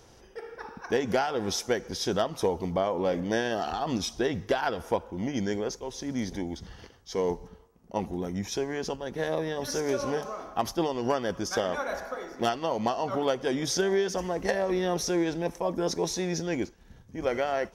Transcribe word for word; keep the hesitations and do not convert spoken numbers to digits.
They gotta respect the shit I'm talking about. Like, man, I'm just, they gotta fuck with me, nigga. Let's go see these dudes. So, uncle, like, you serious? I'm like, hell yeah, I'm You're serious, man. I'm still on the run at this time. I know that's crazy. I know. My uncle like, yo, you serious? I'm like, hell yeah, I'm serious, man. Fuck that, let's go see these niggas. He like, all right.